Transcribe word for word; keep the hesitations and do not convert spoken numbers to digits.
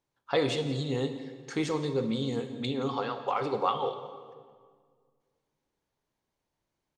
还有一些名人推送那个名人名人好像玩这个玩偶。